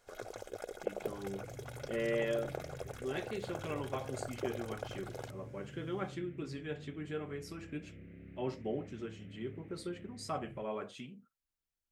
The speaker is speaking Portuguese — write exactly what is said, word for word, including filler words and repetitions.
Então, é, não é questão que ela não vá conseguir escrever um artigo. Ela pode escrever um artigo, inclusive artigos geralmente são escritos aos montes hoje em dia por pessoas que não sabem falar latim